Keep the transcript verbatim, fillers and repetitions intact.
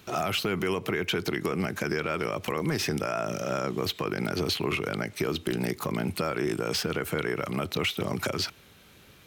A što je bilo prije četiri godine kad je radila program? Mislim da gospodin ne zaslužuje neki ozbiljni komentar i da se referiram na to što je on kazao.